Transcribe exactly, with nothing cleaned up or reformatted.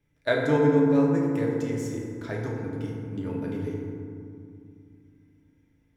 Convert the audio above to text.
Abdominopelvic cavity ꯑꯁꯤ ꯈꯥꯏꯗꯣꯛꯅꯕꯒꯤ ꯅꯤꯌꯝ ꯑꯅꯤ ꯂꯩ꯫